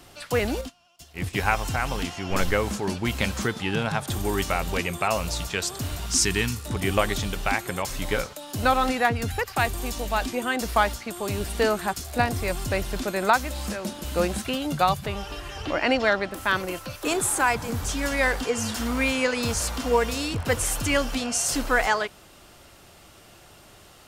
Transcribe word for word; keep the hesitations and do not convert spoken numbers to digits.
twin. If you have a family, if you want to go for a weekend trip, you don't have to worry about weight imbalance. You just sit in, put your luggage in the back and off you go. Not only that you fit five people, but behind the five people you still have plenty of space to put in luggage, so going skiing, golfing, or anywhere with the family. Inside, the interior is really sporty, but still being super elegant.